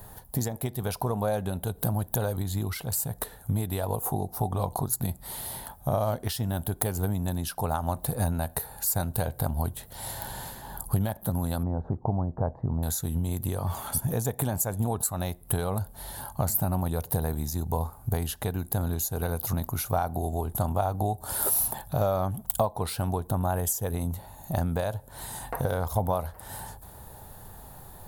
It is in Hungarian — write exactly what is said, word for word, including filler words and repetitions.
tizenkét éves koromban eldöntöttem, hogy televíziós leszek, médiával fogok foglalkozni, és innentől kezdve minden iskolámat ennek szenteltem, hogy, hogy megtanuljam, mi az, hogy kommunikáció, mi az, hogy média. ezerkilencszáznyolcvanegytől aztán a Magyar Televízióba be is kerültem, először elektronikus vágó voltam, vágó. Akkor sem voltam már egy szerény ember, hamar